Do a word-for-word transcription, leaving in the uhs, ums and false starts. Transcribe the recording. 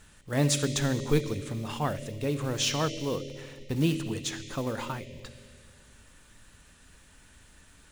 Ransford turned quickly from the hearth and gave her a sharp look, beneath which her color heightened.